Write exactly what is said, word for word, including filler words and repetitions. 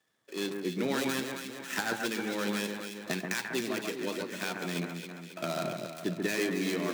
is ignoring it, has been ignoring it, and acting like it wasn't happening. Uh, today we are